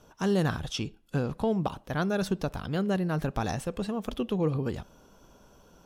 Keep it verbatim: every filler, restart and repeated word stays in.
allenarci, eh, combattere, andare sul tatami, andare in altre palestre, possiamo fare tutto quello che vogliamo.